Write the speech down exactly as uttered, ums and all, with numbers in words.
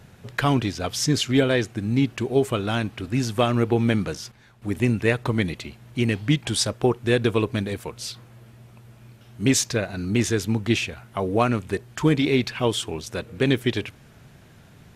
Counties have since realized the need to offer land to these vulnerable members within their community in a bid to support their development efforts. Mister and Missus Mugisha are one of the twenty-eight households that benefited